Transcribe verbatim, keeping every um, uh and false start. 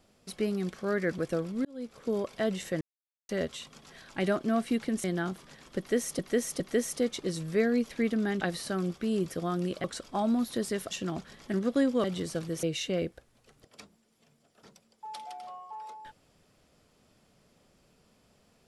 is being embroidered with a really cool edge finish stitch. I don't know if you can see enough, but this this this stitch is very three-dimensional. I've sewn beads along the edge. It looks almost as if functional and really little edges of this A shape.